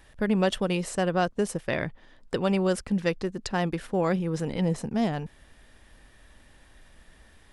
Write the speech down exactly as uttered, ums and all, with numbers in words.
pretty much what he said about this affair, that when he was convicted the time before, he was an innocent man.